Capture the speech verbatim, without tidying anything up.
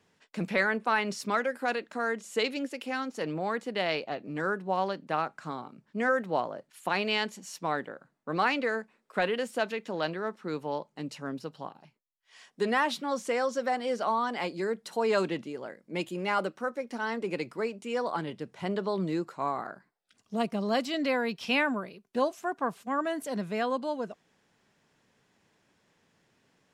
Compare and find smarter credit cards, savings accounts, and more today at nerd wallet dot com. NerdWallet. Finance smarter. Reminder, credit is subject to lender approval and terms apply. The national sales event is on at your Toyota dealer, making now the perfect time to get a great deal on a dependable new car. Like a legendary Camry, built for performance and available with